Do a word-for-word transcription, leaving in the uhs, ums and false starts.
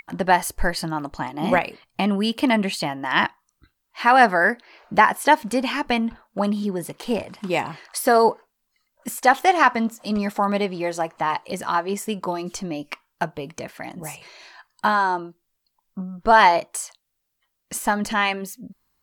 the best person on the planet. Right. And we can understand that. However, that stuff did happen when he was a kid. Yeah. So stuff that happens in your formative years like that is obviously going to make a big difference. Right. Um, but sometimes